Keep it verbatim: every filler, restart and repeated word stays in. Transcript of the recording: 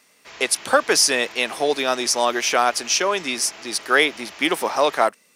its purpose in, in holding on these longer shots and showing these these great, these beautiful helicopters